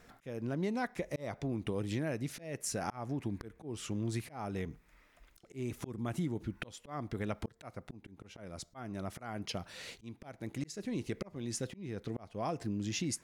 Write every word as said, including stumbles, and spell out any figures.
La Mie Nac è appunto originaria di Fez, ha avuto un percorso musicale e formativo piuttosto ampio che l'ha portata appunto a incrociare la Spagna, la Francia, in parte anche gli Stati Uniti, e proprio negli Stati Uniti ha trovato altri musicisti